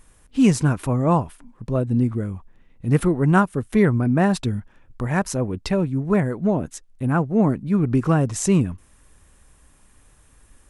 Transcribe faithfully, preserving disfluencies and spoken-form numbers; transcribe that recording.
"He is not far off," replied the Negro, "and if it were not for fear of my master, perhaps I would tell you where at once, and I warrant you would be glad to see him."